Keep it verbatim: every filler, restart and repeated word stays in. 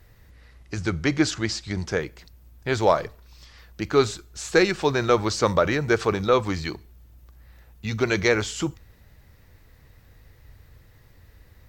is the biggest risk you can take. Here's why. Because say you fall in love with somebody and they fall in love with you. You're going to get a super